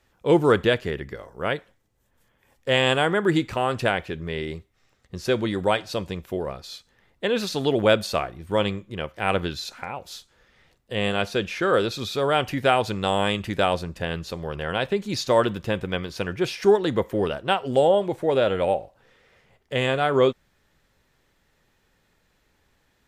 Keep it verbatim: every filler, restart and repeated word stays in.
over a decade ago, right? And I remember he contacted me and said, will you write something for us? And it's just a little website. He's running, you know, out of his house. And I said, sure. This was around two thousand nine, two thousand ten, somewhere in there. And I think he started the tenth Amendment Center just shortly before that, not long before that at all. And I wrote